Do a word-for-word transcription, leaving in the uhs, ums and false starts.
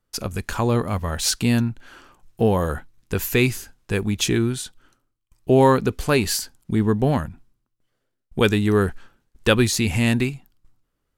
of the color of our skin, or the faith that we choose, or the place we were born. Whether you were W C Handy,